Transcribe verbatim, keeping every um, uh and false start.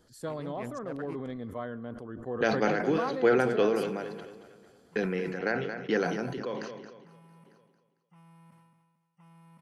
Las barracudas pueblan todos los mares, el Mediterráneo y el Atlántico.